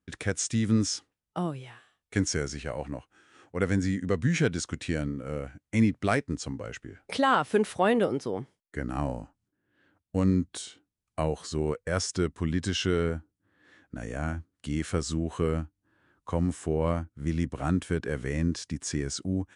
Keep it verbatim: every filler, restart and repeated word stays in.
mit Cat Stevens. Oh ja. Kennst du ja sicher auch noch. Oder wenn sie über Bücher diskutieren, äh, Enid Blyton zum Beispiel. Klar, Fünf Freunde und so. Genau. Und auch so erste politische, naja, Gehversuche kommen vor. Willy Brandt wird erwähnt, die C S U.